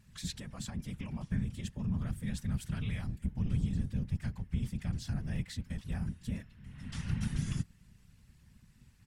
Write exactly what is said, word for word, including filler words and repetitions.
Ξεσκέπασαν κύκλωμα παιδικής πορνογραφίας στην Αυστραλία. Υπολογίζεται ότι κακοποιήθηκαν σαράντα έξι παιδιά και